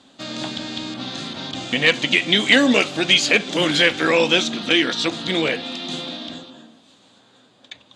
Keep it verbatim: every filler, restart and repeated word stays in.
Gonna have to get new earmuffs for these headphones after all this, because they are soaking wet.